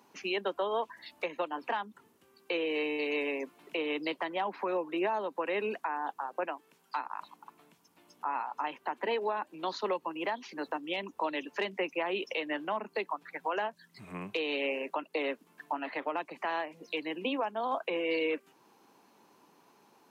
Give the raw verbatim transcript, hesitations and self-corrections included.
siguiendo todo es Donald Trump. Eh, eh, Netanyahu fue obligado por él a, a bueno, a, a, a esta tregua, no solo con Irán, sino también con el frente que hay en el norte, con Hezbollah, uh-huh. eh, con, eh, con el Hezbollah que está en el Líbano. Eh,